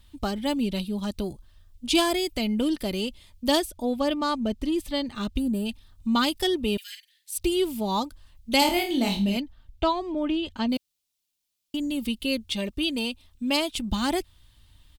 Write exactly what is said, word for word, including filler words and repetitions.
પર રમી રહ્યું હતું, જ્યારે તેંડુલકરે દસ ઓવરમાં બત્રીસ રન આપીને Michael બેવર, Steve વોગ, Darren Lehmann, Tom મૂડી અને ની વિકેટ ઝડપીને મેચ ભારત